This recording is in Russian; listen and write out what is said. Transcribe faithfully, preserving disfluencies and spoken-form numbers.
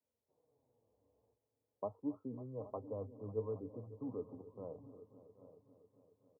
Послушай меня, пока я всё говорю, ты дура глухая.